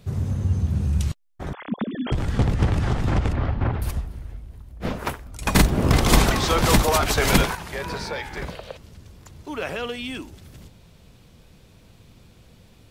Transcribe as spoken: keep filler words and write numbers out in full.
Circle collapse imminent. Get to safety. Who the hell are you?